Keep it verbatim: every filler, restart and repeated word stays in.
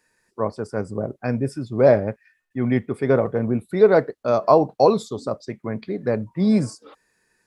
process as well. And this is where you need to figure out, and we'll figure out, uh, out also subsequently that these